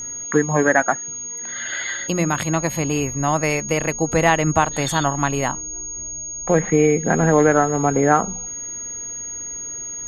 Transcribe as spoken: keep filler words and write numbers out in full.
pudimos volver a casa. Y me imagino que feliz, ¿no?, de, de recuperar en parte esa normalidad. Pues sí, ganas de volver a la normalidad.